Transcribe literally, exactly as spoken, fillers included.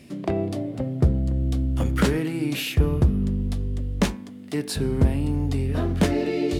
I'm pretty sure it's a reindeer. I'm pretty